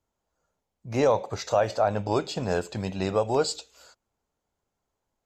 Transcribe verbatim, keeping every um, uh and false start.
Georg bestreicht eine Brötchenhälfte mit Leberwurst.